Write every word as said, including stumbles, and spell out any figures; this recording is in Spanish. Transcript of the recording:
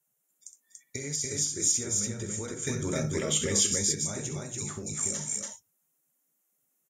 Es especialmente fuerte durante los meses de mayo y junio.